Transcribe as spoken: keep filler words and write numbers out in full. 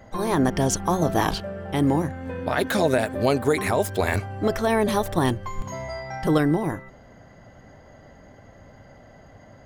Plan that does all of that and more. I call that one great health plan. McLaren Health Plan. To learn more,